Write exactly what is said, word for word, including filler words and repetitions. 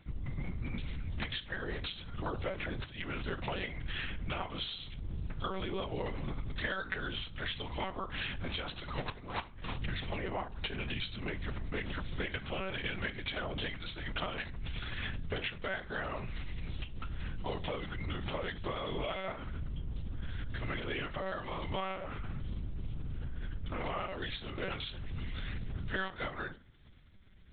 experienced or veterans, even if they're playing novice, early level characters, they're still clever and adjustable. There's plenty of opportunities to make it, make it, make it fun and make it challenging at the same time. Veteran background, or public, public, blah, blah, blah. Coming to the Empire, blah, blah, blah. Blah, recent events. Imperial Governor